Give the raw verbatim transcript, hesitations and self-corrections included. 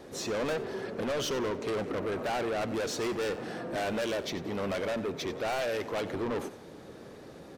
E non solo che un proprietario abbia sede eh, nella città, in una grande città e qualcuno